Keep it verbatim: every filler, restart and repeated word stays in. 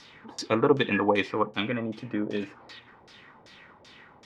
a little bit in the way. So what I'm going to need to do is